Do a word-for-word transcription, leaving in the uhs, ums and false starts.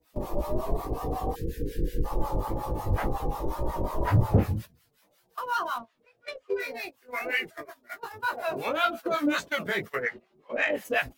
Welcome, Mister Pickwick. Where's that?